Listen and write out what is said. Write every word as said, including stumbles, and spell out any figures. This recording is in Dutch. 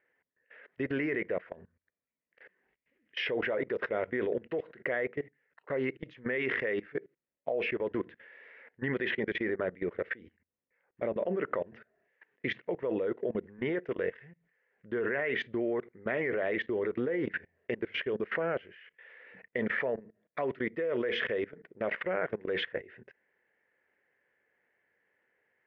Dit leer ik daarvan. Zo zou ik dat graag willen. Om toch te kijken, kan je iets meegeven als je wat doet. Niemand is geïnteresseerd in mijn biografie. Maar aan de andere kant is het ook wel leuk om het neer te leggen. De reis door, mijn reis door het leven. En de verschillende fases. En van autoritair lesgevend naar vragend lesgevend.